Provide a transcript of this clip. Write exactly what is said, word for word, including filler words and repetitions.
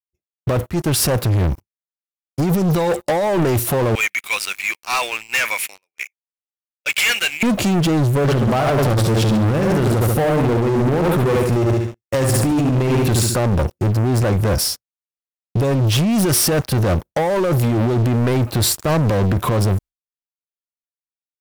But Peter said to him, even though all may fall away because of you, I will never fall away. Again, the New King James Version Bible translation renders the falling away more correctly as being made to stumble. It reads like this. Then Jesus said to them, all of you will be made to stumble because of